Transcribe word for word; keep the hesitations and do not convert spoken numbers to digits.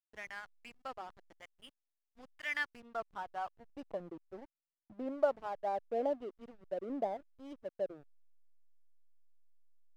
ಮುದ್ರಣ ಬಿಂಬವಾಹಕದಲ್ಲಿ ಮುದ್ರಣ ಬಿಂಬಭಾಗ ಉಬ್ಬಿಕೊಂಡಿದ್ದು ಬಿಂಬಭಾಗ ಕೆಳಗೆ ಇರುವುದರಿಂದ ಈ ಹೆಸರು.